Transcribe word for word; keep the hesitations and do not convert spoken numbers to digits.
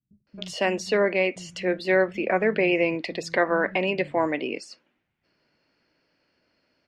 It sends surrogates to observe the other bathing to discover any deformities.